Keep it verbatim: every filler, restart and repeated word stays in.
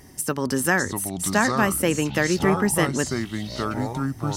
Desserts. Start by saving thirty-three percent with saving thirty-three percent.